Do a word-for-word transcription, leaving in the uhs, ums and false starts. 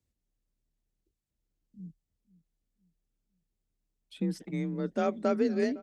Sim, sim, mas tá, tá vendo, né?